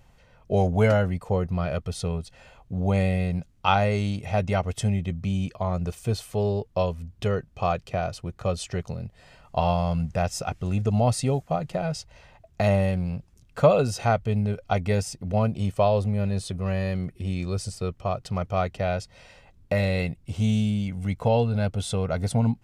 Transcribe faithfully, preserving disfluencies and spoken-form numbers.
or where I record my episodes, when I had the opportunity to be on the Fistful of Dirt podcast with Cuz Strickland. Um, that's, I believe, the Mossy Oak podcast. And Cuz happened to, I guess, one, he follows me on Instagram. He listens to the pod, to my podcast. And he recalled an episode, I guess one of